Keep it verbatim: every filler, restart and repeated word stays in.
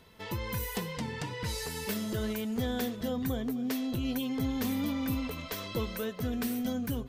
නොයනගමන් ගිහින් ඔබ දුන්නු දුක්